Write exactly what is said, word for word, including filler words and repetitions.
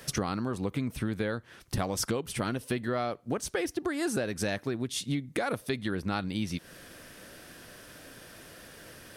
Astronomers looking through their telescopes trying to figure out what space debris is that exactly, which you got to figure is not an easy